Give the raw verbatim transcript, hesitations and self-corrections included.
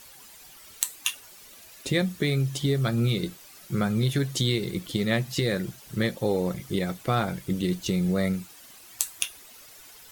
天兵天mangi mangi chu tie ikina chel me o ya pa ibie chingwen